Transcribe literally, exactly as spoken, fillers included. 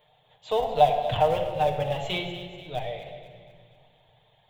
So like current, like when I say like